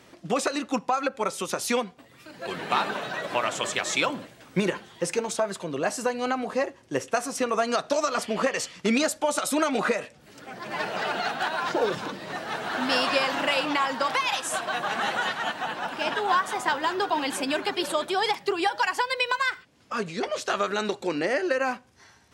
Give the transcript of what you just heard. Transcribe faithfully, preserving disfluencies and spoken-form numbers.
Voy a salir culpable por asociación. ¿Culpable? ¿Por asociación? Mira, es que no sabes, cuando le haces daño a una mujer, le estás haciendo daño a todas las mujeres. Y mi esposa es una mujer. Oh. Miguel Reinaldo Pérez. ¿Qué tú haces hablando con el señor que pisoteó y destruyó el corazón de mi mamá? Ay, yo no estaba hablando con él, era...